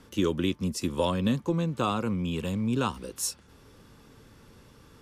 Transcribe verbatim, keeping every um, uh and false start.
Ti obletnici vojne komentar Mire Milavec.